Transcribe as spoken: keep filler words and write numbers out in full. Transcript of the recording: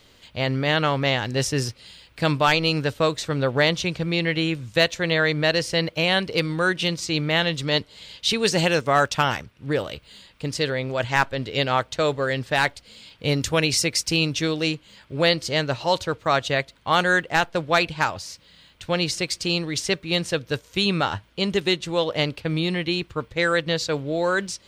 And man, oh man, this is combining the folks from the ranching community, veterinary medicine, and emergency management. She was ahead of our time, really, considering what happened in October. In fact, in twenty sixteen, Julie went and the Halter Project honored at the White House twenty sixteen recipients of the FEMA Individual and Community Preparedness Awards.